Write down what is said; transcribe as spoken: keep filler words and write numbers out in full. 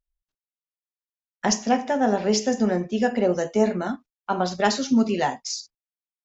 Es tracta de les restes d'una antiga creu de terme amb els braços mutilats.